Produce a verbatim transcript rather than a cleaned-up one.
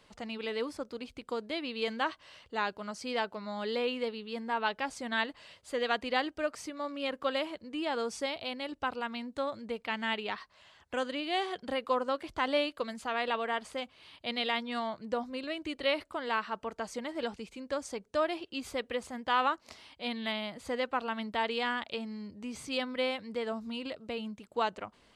Sostenible de uso turístico de viviendas, la conocida como Ley de Vivienda Vacacional, se debatirá el próximo miércoles, día doce, en el Parlamento de Canarias. Rodríguez recordó que esta ley comenzaba a elaborarse en el año dos mil veintitrés con las aportaciones de los distintos sectores y se presentaba en la sede parlamentaria en diciembre de dos mil veinticuatro.